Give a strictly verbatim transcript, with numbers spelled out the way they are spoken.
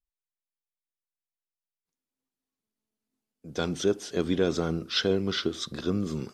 Dann setzt er wieder sein schelmisches Grinsen